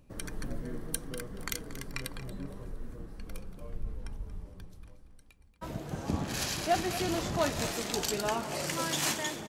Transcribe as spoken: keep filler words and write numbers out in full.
Ja bih si jednu školjkicu kupila.